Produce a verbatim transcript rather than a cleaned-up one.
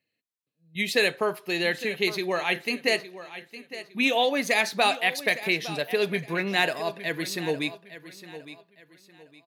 You said it perfectly there too, Casey, where I think that we always ask about expectations. I feel like we bring that up every single week. Every single week. Every single week.